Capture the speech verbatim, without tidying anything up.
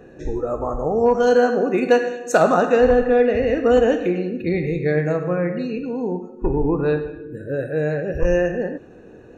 ಪುರ ಮನೋಹರ ಮುದಿದ ಸಮಗರಗಳೇವರ ಕಿಂಕಿಣಿಗಳ ಮಣಿಯು ಪೂರ